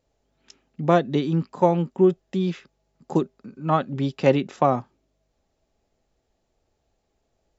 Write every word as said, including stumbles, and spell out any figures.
but the incongruity could not be carried far